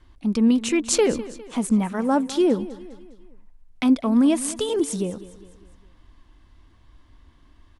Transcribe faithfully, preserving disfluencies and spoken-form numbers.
And Dimitri, too, has never loved you, and only esteems you.